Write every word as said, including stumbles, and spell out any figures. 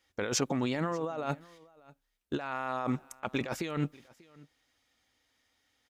Pero eso, como ya no lo da la, la aplicación,